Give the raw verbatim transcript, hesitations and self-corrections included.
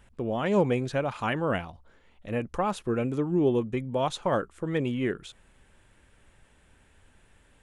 The Wyomings had a high morale and had prospered under the rule of Big Boss Hart for many years.